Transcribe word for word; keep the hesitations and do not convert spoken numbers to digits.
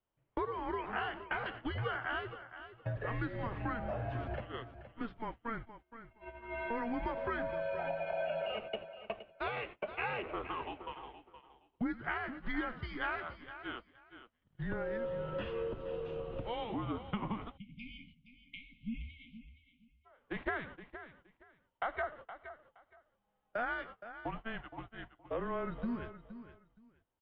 Hold on, hold on. Hey, hey, where you at, hey? I miss my friend. Miss my friend. Hold on, where's my friend? Hey, hey. Where's Ash? Do y'all see Ash? Yeah, yeah. Oh. He came. He came. I got it. I got it. I got it. Hey. What's his name? What's his name? I don't know how to do it.